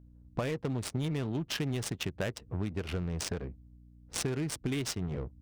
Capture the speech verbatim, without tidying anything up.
Поэтому с ними лучше не сочетать выдержанные сыры. Сыры с плесенью.